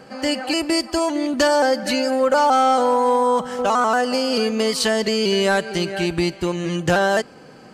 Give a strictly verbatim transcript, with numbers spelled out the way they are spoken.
की भी तुम धज उड़ाओ, तालीम शरीयत की भी तुम धज